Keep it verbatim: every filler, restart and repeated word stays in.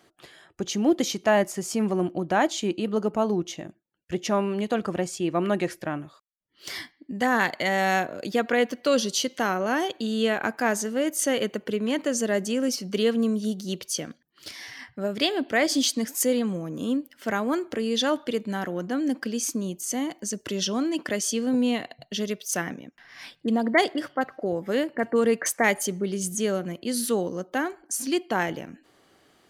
почему-то считается символом удачи и благополучия. Причем не только в России, во многих странах. Да, э, я про это тоже читала, и оказывается, эта примета зародилась в Древнем Египте. Во время праздничных церемоний фараон проезжал перед народом на колеснице, запряженной красивыми жеребцами. Иногда их подковы, которые, кстати, были сделаны из золота, слетали.